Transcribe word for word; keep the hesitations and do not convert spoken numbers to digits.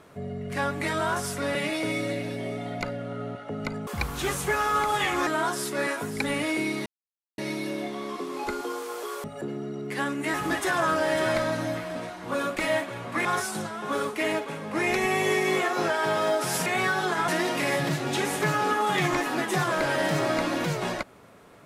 Come get lost with me. Just run away, lost with me. Come get me, darling. We'll get lost, we'll get real lost, real lost again. Just run away with me, darling.